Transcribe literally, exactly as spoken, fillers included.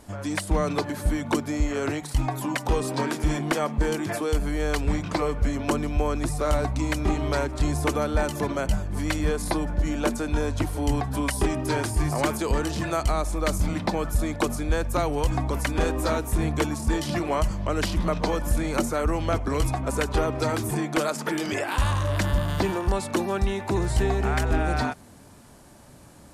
This one no be fake golden earrings. Two cost money day. Me I bury twelve a m we clubbing. Money money sagging in my jeans. So that light for my V S O P. Light energy photo sweet and six. I want the original ass, not that silicone thing. Continental what? Continental thing. Girl say she want. Wanna shift my button as I roll my blunt. As I drop down see girl I scream it. Ah. You know must go on equal city.